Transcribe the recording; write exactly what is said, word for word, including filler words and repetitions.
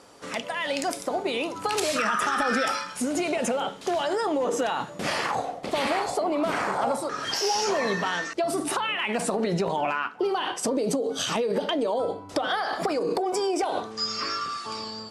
还带了一个手柄，分别给它插上去，直接变成了短刃模式，仿佛手里面拿的是光刃一般。要是再来个手柄就好了。另外，手柄处还有一个按钮，短按会有攻击音效。